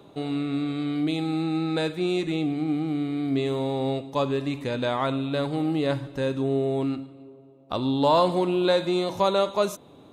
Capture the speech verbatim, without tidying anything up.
من نذير من قبلك لعلهم يهتدون. الله الذي خلق